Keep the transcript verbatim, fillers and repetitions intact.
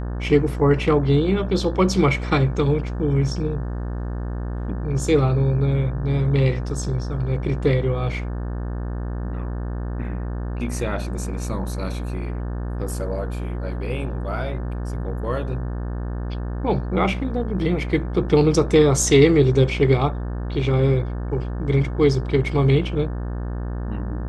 chego forte em alguém, a pessoa pode se machucar. Então, tipo, isso não, não sei lá, não, não, é, não é mérito, assim, sabe? Não é critério, eu acho. O que, que você acha da seleção? Você acha que o Ancelotti vai bem, não vai? Você concorda? Bom, eu acho que ele deve ir bem. Acho que pelo menos até a semi ele deve chegar, que já é pô, grande coisa, porque ultimamente, né?